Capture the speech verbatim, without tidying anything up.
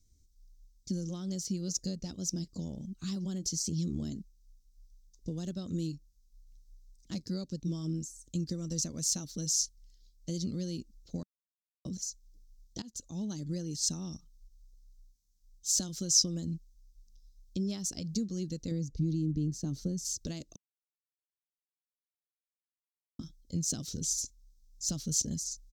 Because as long as he was good, that was my goal. I wanted to see him win. But what about me? I grew up with moms and grandmothers that were selfless, that didn't really pour themselves. That's all I really saw. Selfless women. And yes, I do believe that there is beauty in being selfless, but I in selfless selflessness.